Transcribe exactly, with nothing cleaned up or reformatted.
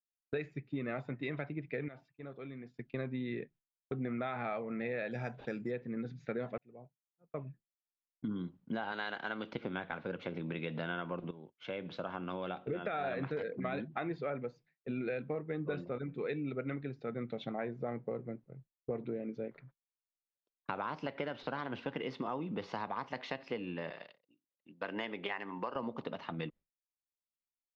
زي السكينه مثلا، انت ينفع تيجي تكلمني على السكينه وتقول لي ان السكينه دي المفروض نمنعها، او ان هي لها سلبيات ان الناس بتستخدمها في قتل بعض؟ لا طبعا. امم لا، انا انا انا متفق معاك على فكره بشكل كبير جدا. انا برضو شايف بصراحه ان هو لا، طب انت ما ما ما انت مع... احتاج. عندي سؤال بس، ال- الباور بوينت ده استخدمته ايه؟ البرنامج اللي استخدمته عشان عايز اعمل باور بوينت برضه يعني زي كده؟ هبعت لك كده بصراحه، انا مش فاكر اسمه قوي، بس هبعت لك شكل ال- البرنامج يعني من بره، ممكن تبقى تحمله.